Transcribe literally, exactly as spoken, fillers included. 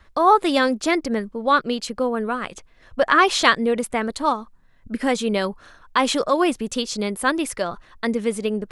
All the young gentlemen will want me to go and ride, but I shan't notice them at all, because, you know, I shall always be teaching in Sunday school and visiting the